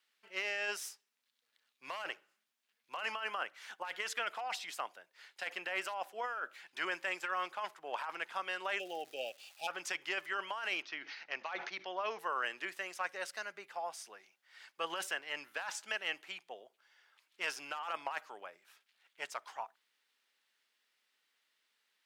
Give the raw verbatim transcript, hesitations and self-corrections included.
is money. Money, money, money. Like it's going to cost you something. Taking days off work, doing things that are uncomfortable, having to come in late a little bit, having to give your money to invite people over and do things like that. It's going to be costly. But listen, investment in people is not a microwave. It's a crock.